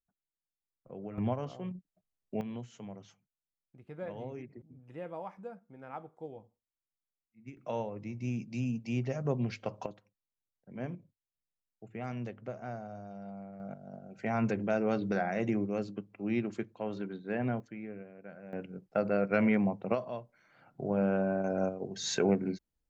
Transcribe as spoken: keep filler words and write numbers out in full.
اه، والماراثون والنص ماراثون دي كده دي, لغاية. دي لعبة واحدة من ألعاب القوة. دي اه دي دي دي دي لعبة بمشتقاتها. تمام. وفي عندك بقى في عندك بقى الوثب العالي والوثب الطويل، وفي القوس بالزانة، وفي ر- ر- بتاع ده الرمي مطرقة و... والس...